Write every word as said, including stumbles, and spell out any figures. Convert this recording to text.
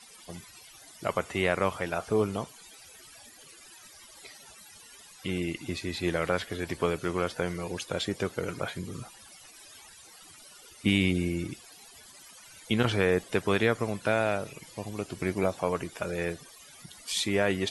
la pastilla roja y la azul, ¿no? Y, y sí, sí, la verdad es que ese tipo de películas también me gusta, así tengo que verlas sin duda. Y, y no sé, te podría preguntar, por ejemplo, tu película favorita, de si hay